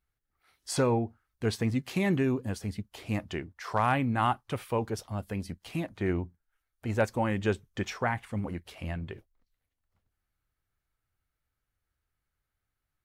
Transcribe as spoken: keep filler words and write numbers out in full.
So there's things you can do and there's things you can't do. Try not to focus on the things you can't do, because that's going to just detract from what you can do.